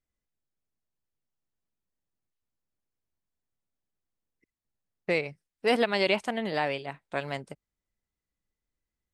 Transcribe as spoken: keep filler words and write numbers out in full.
Sí. Entonces la mayoría están en el Ávila, realmente.